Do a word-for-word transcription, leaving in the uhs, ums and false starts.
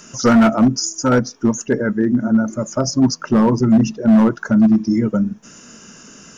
Auf seine Amtszeit durfte er wegen einer Verfassungsklausel nicht erneut kandidieren.